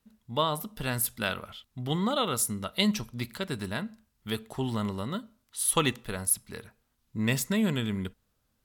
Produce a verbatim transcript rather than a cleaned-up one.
bazı prensipler var. Bunlar arasında en çok dikkat edilen ve kullanılanı solid prensipleri. Nesne yönelimli